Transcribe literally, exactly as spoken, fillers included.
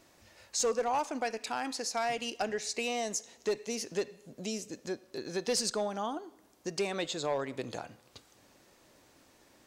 So that often by the time society understands that, these, that, these, that, that this is going on, the damage has already been done.